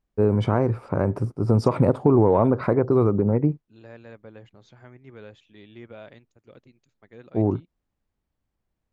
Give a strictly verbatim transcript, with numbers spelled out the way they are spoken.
مش عارف انت تنصحني ادخل وعندك حاجه تقدر تقدمها لي؟ لا لا بلاش، نصيحة مني بلاش. ليه, ليه بقى؟ انت دلوقتي انت في مجال الاي قول. تي.